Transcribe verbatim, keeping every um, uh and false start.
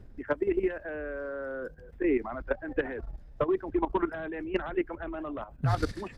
الانتخابيه هي آه سي معناتها انتهت. تويكم كما يقولوا الاعلاميين عليكم امان الله، قاعده مش